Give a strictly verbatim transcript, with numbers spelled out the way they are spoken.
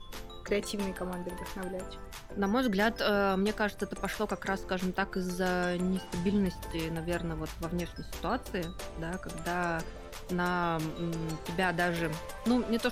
креативные команды вдохновлять? На мой взгляд, э, мне кажется, это пошло как раз, скажем так, из-за нестабильности, наверное, вот во внешней ситуации, да, когда на м, тебя даже, ну, не то